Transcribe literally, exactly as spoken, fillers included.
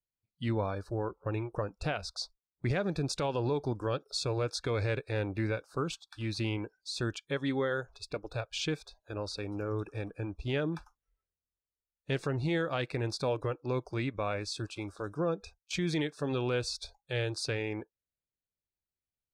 U I for running grunt tasks. We haven't installed a local grunt, so let's go ahead and do that first using search everywhere. Just double tap shift and I'll say node and npm. And from here I can install grunt locally by searching for grunt, choosing it from the list and saying